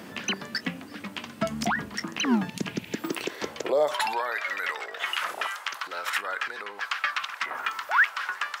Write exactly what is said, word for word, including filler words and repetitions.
Left, right, middle. Left, right, middle.